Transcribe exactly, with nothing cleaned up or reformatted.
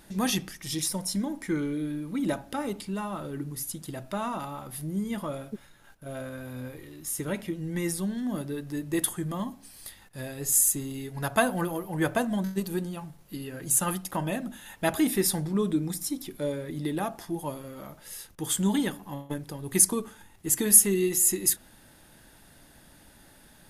Moi, j'ai, j'ai le sentiment que, oui, il n'a pas à être là, euh, le moustique. Il n'a pas à venir. euh, euh, c'est vrai qu'une maison de- de- d'êtres humains, euh, c'est, on n'a pas, on, on lui a pas demandé de venir. Et euh, il s'invite quand même. Mais après, il fait son boulot de moustique. Euh, il est là pour, euh, pour se nourrir en même temps. Donc, est-ce que, est-ce que c'est, c'est- est-ce